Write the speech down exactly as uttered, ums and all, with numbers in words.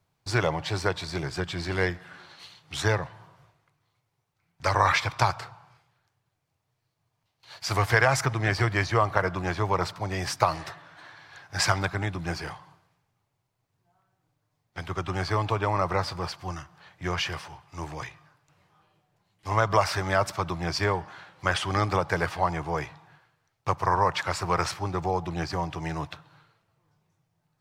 zile. Mă, ce zece zile? zece zile e zero. Dar au așteptat. Să vă ferească Dumnezeu de ziua în care Dumnezeu vă răspunde instant. Înseamnă că nu-i Dumnezeu. Pentru că Dumnezeu întotdeauna vrea să vă spună, eu șeful, nu voi. Nu mai blasfemiați pe Dumnezeu mai sunând la telefoane voi, pe proroci, ca să vă răspundă vouă Dumnezeu într-un minut.